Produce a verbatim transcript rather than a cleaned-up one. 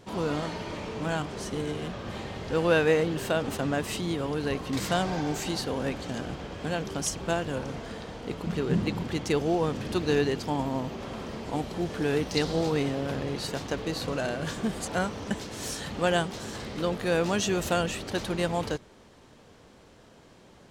Heureux, hein. Voilà, c'est heureux avec une femme, enfin ma fille heureuse avec une femme, mon fils heureux avec un... Voilà, le principal, euh, les, couples, les couples hétéros, euh, plutôt que d'être en, en couple hétéro et, euh, et se faire taper sur la... hein. Voilà, donc euh, moi je, enfin, je suis très tolérante à